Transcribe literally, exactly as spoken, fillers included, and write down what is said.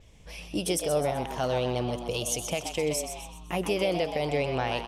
You just go around coloring them with basic textures. I did end up rendering my